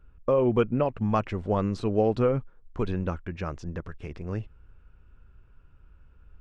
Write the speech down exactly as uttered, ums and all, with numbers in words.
"Oh, but not much of one, Sir Walter," put in Doctor Johnson deprecatingly.